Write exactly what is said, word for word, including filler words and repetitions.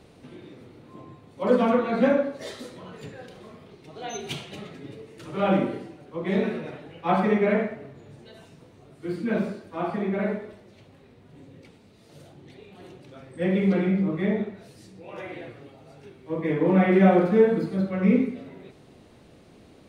What is order lecture? Madrali. Okay. Partially correct. Business. Partially correct. Making money. Okay. Okay. Own idea. Also business money.